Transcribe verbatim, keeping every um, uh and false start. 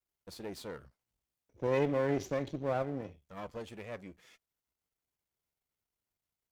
Yesterday, sir. Hey, Maurice, thank you for having me. Oh, pleasure to have you.